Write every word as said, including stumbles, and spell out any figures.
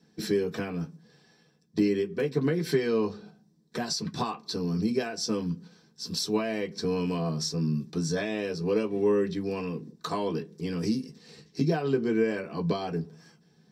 Mayfield kind of did it. Baker Mayfield got some pop to him. He got some some swag to him, uh, some pizzazz, whatever word you want to call it. You know, he he got a little bit of that about him.